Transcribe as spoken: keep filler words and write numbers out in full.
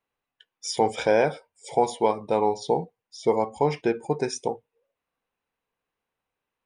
Son frère, François d'Alençon, se rapproche des protestants.